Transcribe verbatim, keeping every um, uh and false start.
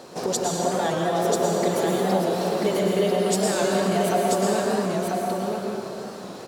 puesta por la innovación, por el crecimiento que de empleo en nuestra comunidad autónoma.